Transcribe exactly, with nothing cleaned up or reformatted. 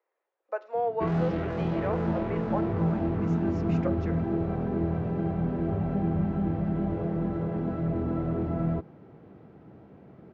but more workers were laid off amid ongoing business restructuring.